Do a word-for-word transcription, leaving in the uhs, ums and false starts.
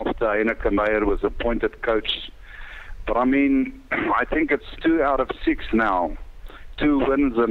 after Heineke Meyer was appointed coach. But I mean, I think it's two out of six now. Two wins and